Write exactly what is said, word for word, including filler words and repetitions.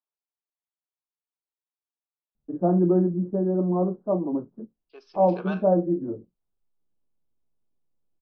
E sen de böyle bir şeylere maruz kalmamak için Kesinlikle altını ben tercih ediyorsun.